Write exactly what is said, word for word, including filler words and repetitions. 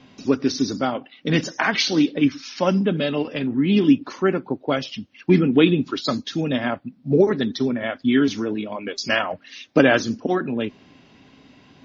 what this is about. And it's actually a fundamental and really critical question. We've been waiting for some two and a half, more than two and a half years really on this now. But as importantly,